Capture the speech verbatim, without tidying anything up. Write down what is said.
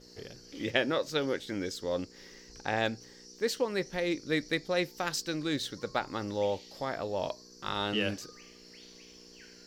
Yeah, yeah, not so much in this one. Um, this one they pay they, they play fast and loose with the Batman lore quite a lot, and yeah.